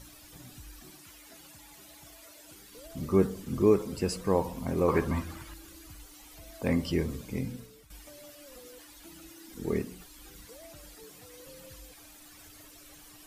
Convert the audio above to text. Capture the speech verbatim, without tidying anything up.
Good, good, just proc. I love it, man. Thank you. Okay. Wait.